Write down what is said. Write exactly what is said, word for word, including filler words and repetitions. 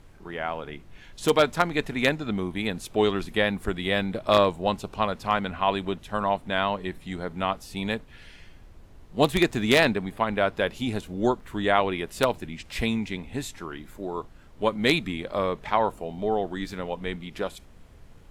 reality. So by the time we get to the end of the movie, and spoilers again for the end of Once Upon a Time in Hollywood, turn off now if you have not seen it. Once we get to the end and we find out that he has warped reality itself, that he's changing history for what may be a powerful moral reason and what may be just